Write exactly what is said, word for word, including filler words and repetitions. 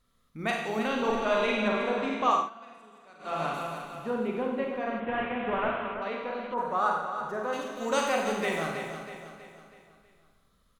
ਮੈਂ ਉਹਨਾਂ ਲੋਕਾਂ ਲਈ ਨਫ਼ਰਤ ਦੀ ਭਾਵਨਾ ਮਹਿਸੂਸ ਕਰਦਾ ਹਾਂ ਜੋ ਨਿਗਮ ਦੇ ਕਰਮਚਾਰੀਆਂ ਦੁਆਰਾ ਸਫ਼ਾਈ ਕਰਨ ਤੋਂ ਬਾਅਦ ਜਗ੍ਹਾ ਨੂੰ ਕੂੜਾ ਕਰ ਦਿੰਦੇ ਹਨ।